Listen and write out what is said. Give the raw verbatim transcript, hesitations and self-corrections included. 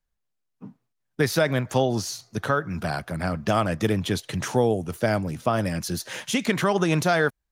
This segment pulls the curtain back on how Donna didn't just control the family finances. She controlled the entire